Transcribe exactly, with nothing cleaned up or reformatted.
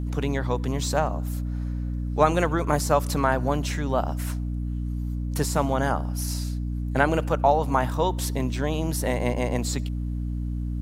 putting your hope in yourself. Well, I'm going to root myself to my one true love, to someone else. And I'm going to put all of my hopes and dreams and, and, and security